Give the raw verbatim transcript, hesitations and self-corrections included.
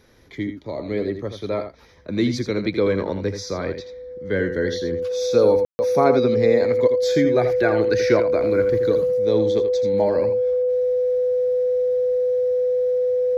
coupe. I'm really impressed with that. And these are going to be going on this side very, very soon. So I've got five of them here, and I've got two left down at the shop that I'm going to pick up those up tomorrow.